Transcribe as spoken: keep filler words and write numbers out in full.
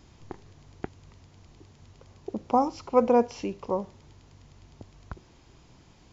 упал с квадроцикла